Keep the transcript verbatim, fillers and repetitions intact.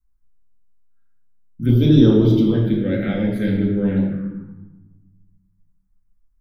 The video was directed by Alexander Braun.